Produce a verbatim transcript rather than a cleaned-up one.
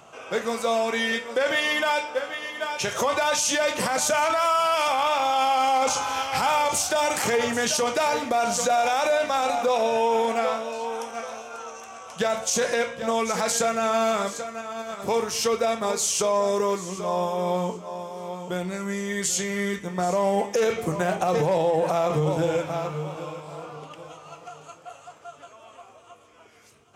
بگذارید ببیند که خودش یک حسن است، حبس در خیمه شدن بر ضرر مردان است. گرچه ابن الحسنم پر شدم از شار الله، بنویسید مرا ابن ابا عبده.